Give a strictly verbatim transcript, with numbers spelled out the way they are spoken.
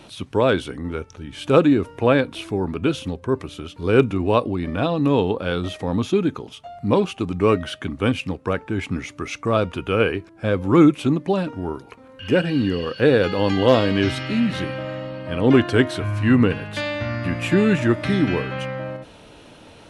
Surprising that the study of plants for medicinal purposes led to what we now know as pharmaceuticals. Most of the drugs conventional practitioners prescribe today have roots in the plant world. Getting your ad online is easy and only takes a few minutes. You choose your keywords.